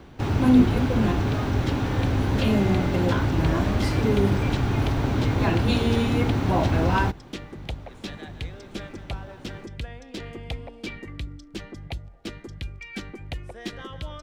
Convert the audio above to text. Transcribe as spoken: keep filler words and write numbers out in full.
มันอยู่ที่คุณนัทเองเป็นหลักนะคืออย่างที่บอกไปว่า